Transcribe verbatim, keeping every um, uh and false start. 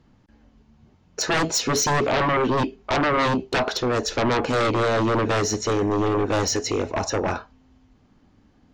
Twigs received honorary, honorary doctorates from Acadia University and the University of Ottawa.